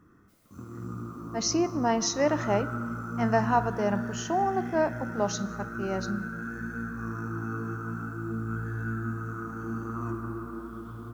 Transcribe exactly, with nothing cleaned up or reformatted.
Wy sieten mei in swierrichheid en wy hawwe dêr in persoanlike oplossing foar keazen.